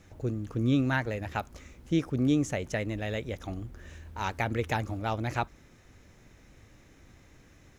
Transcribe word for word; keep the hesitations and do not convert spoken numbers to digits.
คุณคุณยิ่งมากเลยนะครับที่คุณยิ่งใส่ใจในรายละเอียดของอ่าการบริการของเรานะครับ